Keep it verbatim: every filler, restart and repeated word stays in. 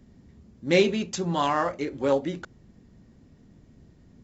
Maybe tomorrow it will be